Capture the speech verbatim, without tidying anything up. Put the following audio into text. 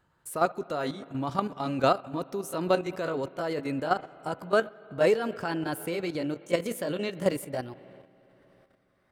ಸಾಕುತಾಯಿ ಮಹಮ್ ಅಂಗಾ ಮತ್ತು ಸಂಬಂಧಿಕರ ಒತ್ತಾಯದಿಂದ ಅಕ್ಬರ್ ಬೈರಮ್ ಖಾನ್ನ ಸೇವೆಯನ್ನು ತ್ಯಜಿಸಲು ನಿರ್ಧರಿಸಿದನು.